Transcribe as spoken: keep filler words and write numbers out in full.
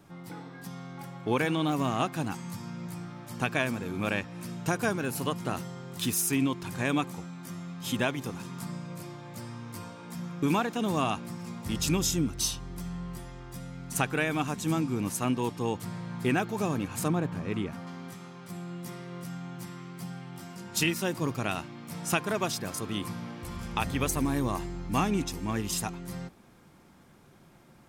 俺の名は赤名。高山で生まれ高山で育った生粋の高山っ子、飛騨人だ。生まれたのは一ノ新町。桜山八幡宮の参道と江名湖川に挟まれたエリア。小さい頃から桜橋で遊び、秋葉様へは毎日お参りした。